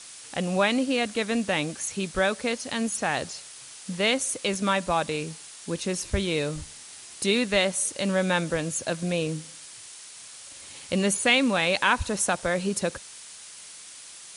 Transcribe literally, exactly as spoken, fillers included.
And when he had given thanks, he broke it and said, "This is my body, which is for you. Do this in remembrance of me." In the same way, after supper, he took